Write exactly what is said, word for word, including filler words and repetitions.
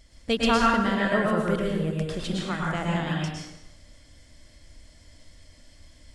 They talked the matter over bitterly at the kitchen hearth that night.